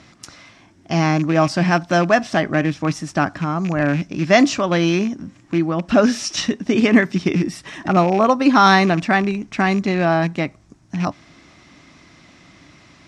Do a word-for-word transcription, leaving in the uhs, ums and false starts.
And we also have the website, writers voices dot com, where eventually we will post the interviews. I'm a little behind. I'm trying to trying to uh, get help